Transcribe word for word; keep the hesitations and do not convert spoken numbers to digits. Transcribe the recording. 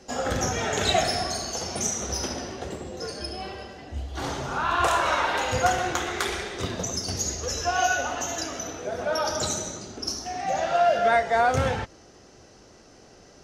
Back, Gavin.